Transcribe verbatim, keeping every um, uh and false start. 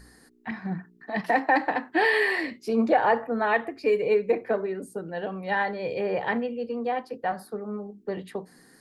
Çünkü aklın artık şeyde evde kalıyor sanırım. Yani e, annelerin gerçekten sorumlulukları çok